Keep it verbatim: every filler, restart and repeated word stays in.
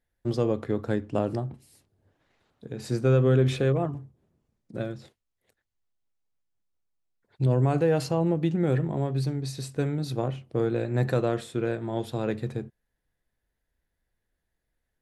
bakıyor kayıtlardan. E, sizde de böyle bir şey var mı? Evet. Normalde yasal mı bilmiyorum ama bizim bir sistemimiz var. Böyle ne kadar süre mouse'u hareket